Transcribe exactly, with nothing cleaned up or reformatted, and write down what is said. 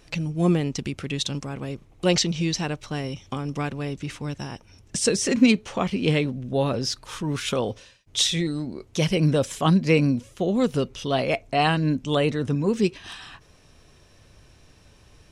Woman to be produced on Broadway. Langston Hughes had a play on Broadway before that. So Sidney Poitier was crucial to getting the funding for the play and later the movie.